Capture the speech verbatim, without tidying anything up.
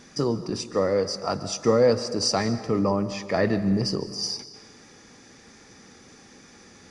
Missile destroyers are destroyers designed to launch guided missiles.